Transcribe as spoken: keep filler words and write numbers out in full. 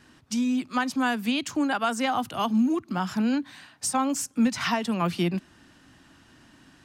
die manchmal wehtun, aber sehr oft auch Mut machen. Songs mit Haltung auf jeden Fall.